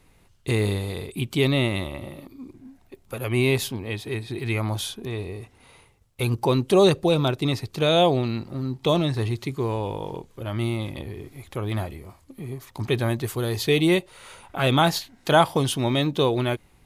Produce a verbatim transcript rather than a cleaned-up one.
eh, y tiene, para mí es, es, es digamos, eh, encontró después de Martínez Estrada un, un tono ensayístico para mí eh, extraordinario, eh, completamente fuera de serie. Además trajo en su momento una